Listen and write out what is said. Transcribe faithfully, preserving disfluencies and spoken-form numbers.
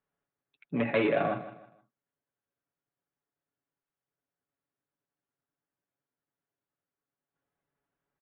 دي حقيقة آه.